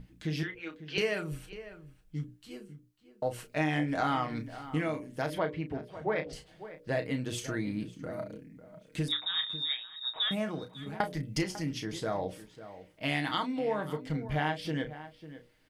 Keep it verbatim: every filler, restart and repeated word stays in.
because you you give you give and um you know that's why people quit that industry, because uh, handle it. You have to distance yourself, and I'm more of a compassionate